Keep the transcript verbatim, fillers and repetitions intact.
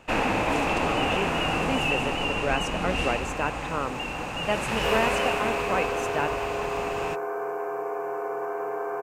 please visit Nebraska Arthritis dot com. That's Nebraska Arthritis dot com.